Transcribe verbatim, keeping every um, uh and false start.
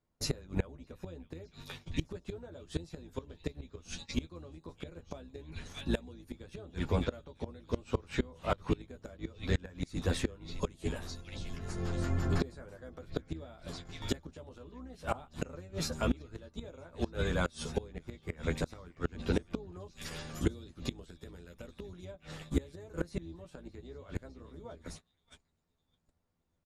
de una única fuente y cuestiona la ausencia de informes técnicos y económicos que respalden la modificación del contrato con el consorcio adjudicatario de la licitación original. Ustedes saben, acá en Perspectiva ya escuchamos el lunes a Redes Amigos de la Tierra, una de las O N G que rechazaba el proyecto Neptuno. Luego discutimos el tema en la tertulia y ayer recibimos al ingeniero Alejandro Rival,